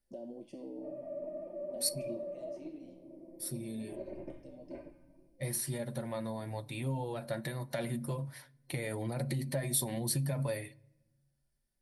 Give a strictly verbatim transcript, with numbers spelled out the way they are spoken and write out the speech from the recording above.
da mucho, da mucho Sí, que decir y, y sí. es bastante emotivo. Es cierto, hermano, emotivo, bastante nostálgico que un artista y su música, pues,